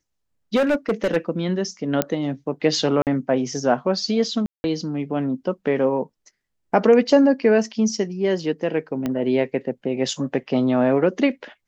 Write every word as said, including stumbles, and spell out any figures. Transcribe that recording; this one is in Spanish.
Yo lo que te recomiendo es que no te enfoques solo en Países Bajos. Sí, es un país muy bonito, pero aprovechando que vas quince días, yo te recomendaría que te pegues un pequeño Eurotrip.